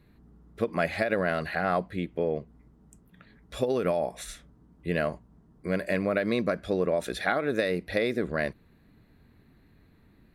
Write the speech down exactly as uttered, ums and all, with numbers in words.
put my head around how people pull it off, you know. When, and what I mean by pull it off is how do they pay the rent